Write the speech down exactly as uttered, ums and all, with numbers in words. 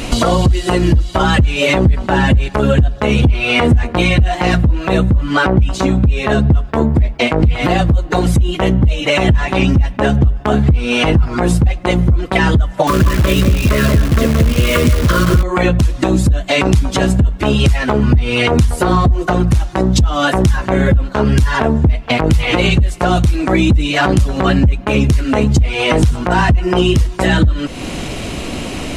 Always in the party, everybody put up their hands. I get a half a mil for my beats, you get a couple grand. Never gon' see the day that I ain't got the upper hand. I'm respected from California, A T L to Japan. I'm a real producer and you just a piano man. Songs don't top the charts, I heard them, I'm not a fan. Niggas talking greedy, I'm the one that gave them their chance. Somebody need to tell them